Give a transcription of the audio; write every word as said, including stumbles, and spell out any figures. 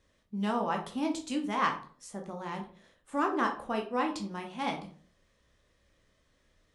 "No, I can't do that," said the lad, "for I'm not quite right in my head."